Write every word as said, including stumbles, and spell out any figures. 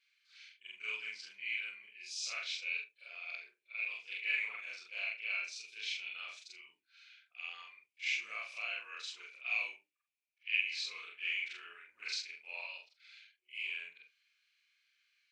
in buildings in Needham is such that uh, I don't think anyone has a backyard sufficient enough to um, shoot off fireworks without any sort of danger and risk involved. And